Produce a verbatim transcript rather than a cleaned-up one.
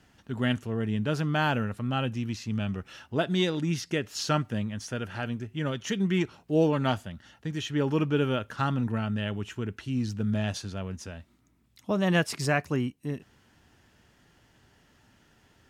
the Grand Floridian. Doesn't matter if I'm not a D V C member. Let me at least get something instead of having to, you know, it shouldn't be all or nothing. I think there should be a little bit of a common ground there, which would appease the masses, I would say. Well, then that's exactly it.